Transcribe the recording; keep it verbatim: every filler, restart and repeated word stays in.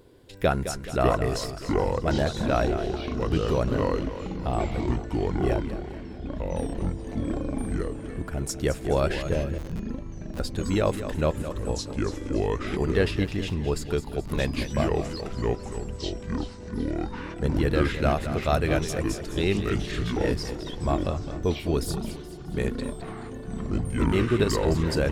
ganz klar ist, wann er gleich begonnen haben wird. Du kannst dir vorstellen, dass du wie auf Knopfdruck die unterschiedlichen Muskelgruppen entspannst. Wenn dir der Schlaf gerade ganz extrem wichtig ist, mache bewusst mit, indem du das umsetzt.